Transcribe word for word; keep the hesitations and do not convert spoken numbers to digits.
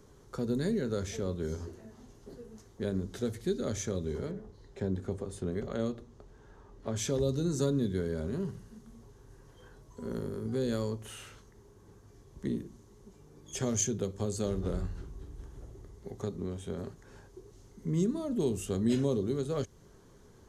Kadını her yerde aşağılıyor. Yani trafikte de aşağılıyor. Kendi kafasına göre. Aşağıladığını zannediyor yani. Ee, veyahut bir çarşıda, pazarda o kadın mesela mimar da olsa, mimar oluyor mesela